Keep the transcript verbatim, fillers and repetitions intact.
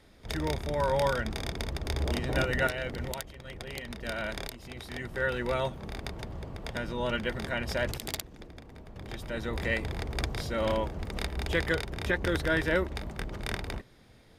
two oh four Orin. He's another guy I've been watching lately, and uh, he seems to do fairly well. Has a lot of different kind of sets. Just does okay. So check out, check those guys out.